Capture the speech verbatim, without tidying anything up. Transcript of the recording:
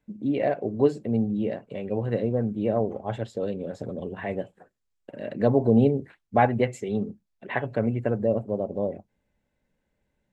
دقيقة وجزء من دقيقة، يعني جابوها تقريبا دقيقة وعشر ثواني مثلا ولا حاجة. آه، جابوا جونين بعد الدقيقة تسعين. الحكم كان مدي ثلاث دقايق وقت بدل ضايع.